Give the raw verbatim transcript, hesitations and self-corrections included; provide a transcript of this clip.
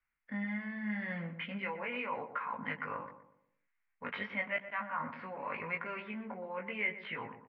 嗯，品酒我也有考那个，我之前在香港做有一个英国烈酒，